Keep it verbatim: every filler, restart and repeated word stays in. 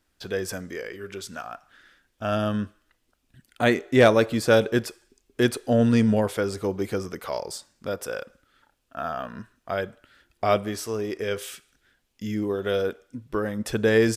today's N B A. You're just not. Um, I yeah, like you said, it's it's only more physical because of the calls. That's it. Um, I obviously if you were to bring today's